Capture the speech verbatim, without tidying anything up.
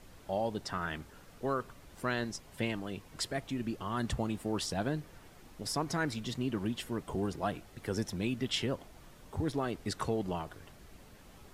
all the time. Work, friends, family expect you to be on twenty-four seven. Well, sometimes you just need to reach for a Coors Light because it's made to chill. Coors Light is cold lagered.